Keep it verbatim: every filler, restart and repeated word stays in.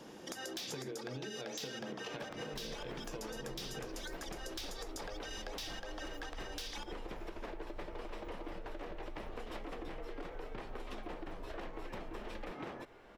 It's like a, isn't it like seven like cat, like total.